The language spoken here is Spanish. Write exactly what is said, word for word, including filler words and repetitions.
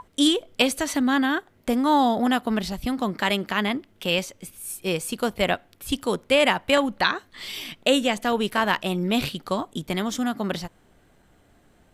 Y esta semana tengo una conversación con Karen Cannon, que es eh, psicotera- psicoterapeuta. Ella está ubicada en México y tenemos una conversación